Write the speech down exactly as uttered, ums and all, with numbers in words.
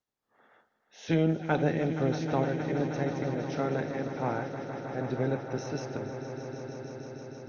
Soon other emperors started imitating the Chola Empire and developed the system.